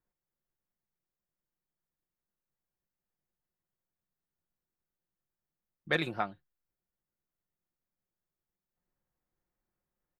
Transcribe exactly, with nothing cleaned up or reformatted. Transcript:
Bellingham.